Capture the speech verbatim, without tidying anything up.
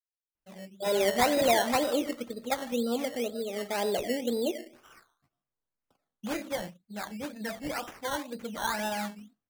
يعني هل هل انت كنت بتلاحظي ان هم كانوا متعلقين بالنت؟ جدا، لا جدا. في اطفال بتبقى